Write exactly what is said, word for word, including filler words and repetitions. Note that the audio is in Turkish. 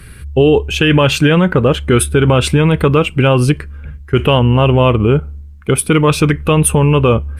O şey başlayana kadar, gösteri başlayana kadar birazcık kötü anlar vardı. Gösteri başladıktan sonra da